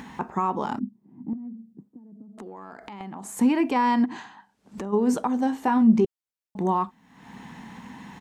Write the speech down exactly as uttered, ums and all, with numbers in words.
a problem. And I've said it before, and I'll say it again, those are the foundation blocks